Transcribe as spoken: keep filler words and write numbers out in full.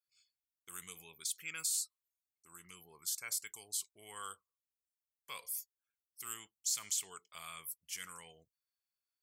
the removal of his penis, the removal of his testicles, or both, through some sort of general